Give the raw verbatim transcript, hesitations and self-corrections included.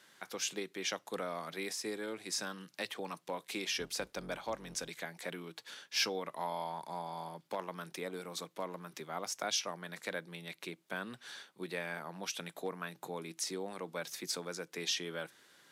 sajátos lépés akkora részéről, hiszen egy hónappal később, szeptember harmincadikán került sor a, a parlamenti előrehozott parlamenti választásra, amelynek eredményeképpen ugye a mostani kormánykoalíció Robert Fico vezetésével